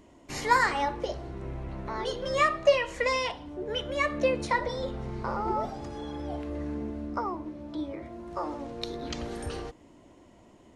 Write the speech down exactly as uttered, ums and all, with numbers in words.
Fly up it. Uh, meet me up there, Flick. Meet me up there, Chubby. Oh, oh dear. Okay.